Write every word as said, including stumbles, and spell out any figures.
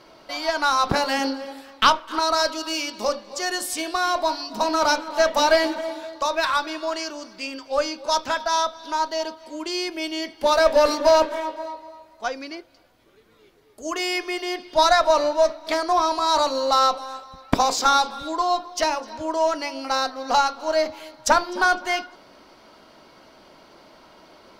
না ফেলেন। আপনারা যদি ধৈর্যের সীমা বন্ধন রাখতে পারেন তবে আমি মনিরউদ্দিন ওই কথাটা আপনাদের কুড়ি মিনিট পরে বলবো। কয় মিনিট? কুড়ি মিনিট পরে বলবো। কেন আমার আল্লাহ ঠসা বুড়ো চা বুড়ো নেংড়া লুলা করে জান্নাতে